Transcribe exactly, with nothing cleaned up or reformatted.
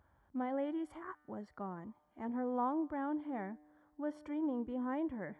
My lady's hat was gone, and her long brown hair was streaming behind her.